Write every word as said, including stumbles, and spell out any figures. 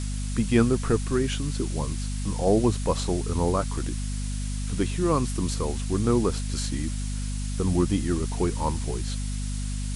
began their preparations at once, and all was bustle and alacrity, for the Hurons themselves were no less deceived than were the Iroquois envoys.